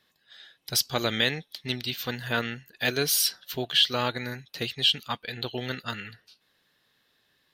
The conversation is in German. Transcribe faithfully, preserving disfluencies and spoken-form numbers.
Das Parlament nimmt die von Herrn Elles vorgeschlagenen technischen Abänderungen an.